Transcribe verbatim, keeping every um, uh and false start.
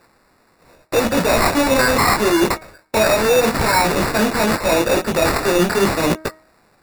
A pedestrian on the street, or area of time, is sometimes called a pedestrian precinct.